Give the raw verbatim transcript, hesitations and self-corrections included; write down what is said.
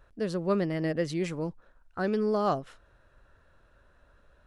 There's a woman in it as usual. I'm in love.